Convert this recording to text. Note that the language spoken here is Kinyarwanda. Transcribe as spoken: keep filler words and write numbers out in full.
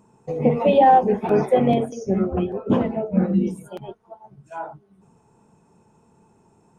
kuko iyo bifunze neza ingurube yuje no mu miserege